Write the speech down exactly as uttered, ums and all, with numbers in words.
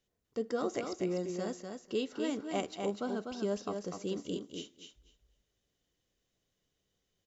The girl's experiences gave her an edge over her peers of the same age.